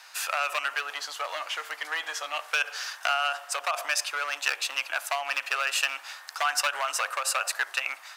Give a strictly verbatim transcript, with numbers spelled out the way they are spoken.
Uh, vulnerabilities as well. I'm not sure if we can read this or not, but uh, so apart from S Q L injection, you can have file manipulation, client-side ones like cross-site scripting,